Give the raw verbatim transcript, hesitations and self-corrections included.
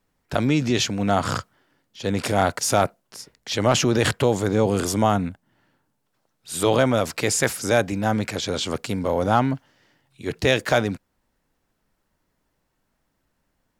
תמיד יש מונח שנקרא קצת, כשמשהו הולך טוב ולאורך זמן, זורם עליו כסף, זה הדינמיקה של השווקים בעולם, יותר קל עם